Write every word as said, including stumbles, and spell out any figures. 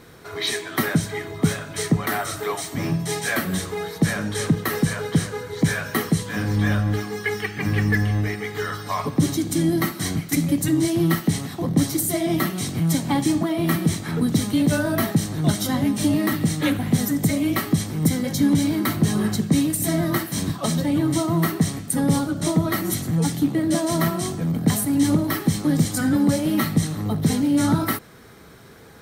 We shift the left view, left view, without a dope beat. Step two, step two, step two, step two, step, step two. Picky, picky, picky, baby girl, pop. What would you do to get to me? What would you say to have your way? Would you give up or try again? If I hesitate to let you in, now would you be yourself or play a role? Tell all the boys or keep it low. If I say no, would you turn away or play me off?